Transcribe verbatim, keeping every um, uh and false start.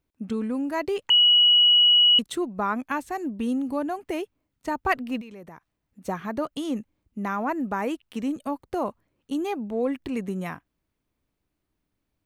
ᱰᱩᱞᱩᱝ ᱜᱟᱹᱰᱤ ᱠᱤᱪᱷᱩ ᱵᱟᱝ ᱟᱥᱟᱱ ᱵᱤᱱ ᱜᱚᱱᱚᱝ ᱛᱮᱭ ᱪᱟᱯᱟᱫ ᱜᱤᱰᱤ ᱞᱮᱫᱟ ᱡᱟᱦᱟᱸ ᱫᱚ ᱤᱧ ᱱᱟᱣᱟᱱ ᱵᱟᱭᱤᱠ ᱠᱤᱨᱤᱧ ᱚᱠᱛᱚ ᱤᱧᱮ ᱵᱳᱞᱴ ᱞᱤᱫᱤᱧᱟ ᱾